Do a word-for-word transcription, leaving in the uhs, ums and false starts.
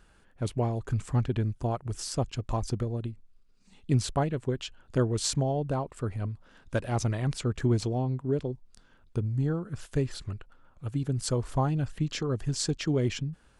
as while confronted in thought with such a possibility, in spite of which there was small doubt for him that as an answer to his long riddle, the mere effacement of even so fine a feature of his situation